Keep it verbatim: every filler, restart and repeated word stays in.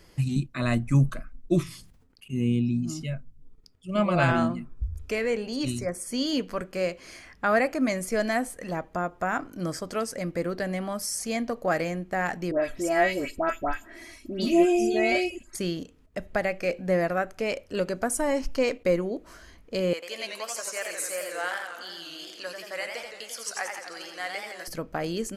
y a la yuca. Uf, qué delicia. Es una Wow, maravilla. qué Sí. delicia, sí, porque ahora que mencionas la papa, nosotros en Perú tenemos ciento cuarenta diversidades de papa. Inclusive, ¡Yay! sí, eh, para que de verdad que lo que pasa es que Perú eh, tiene costa, sierra y selva y los diferentes pisos altitudinales de nuestro país